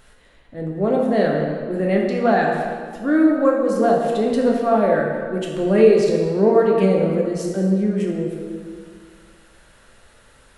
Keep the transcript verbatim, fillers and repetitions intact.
And one of them, with an empty laugh, threw what was left into the fire, which blazed and roared again over this unusual food.